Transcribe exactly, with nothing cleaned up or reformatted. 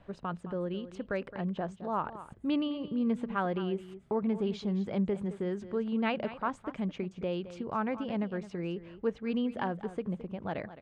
responsibility to break unjust laws. Many municipalities, organizations, and businesses will unite across the country today to honor the anniversary with readings of the significant letter.